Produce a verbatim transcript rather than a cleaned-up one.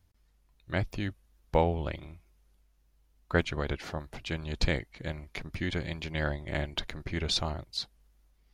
Matthew Bowling graduated from Virginia Tech in computer engineering and computer science.